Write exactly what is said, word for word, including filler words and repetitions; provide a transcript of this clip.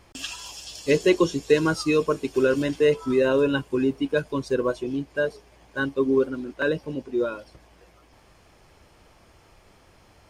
Este ecosistema ha sido particularmente descuidado en las políticas conservacionistas tanto gubernamentales como privadas.